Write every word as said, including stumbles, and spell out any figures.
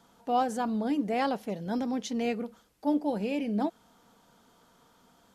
Após a mãe dela, Fernanda Montenegro, concorrer e não